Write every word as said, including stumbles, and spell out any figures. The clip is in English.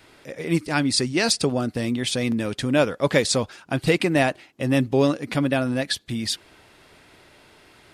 anytime you say yes to one thing, you're saying no to another. Okay, so I'm taking that and then boiling, coming down to the next piece.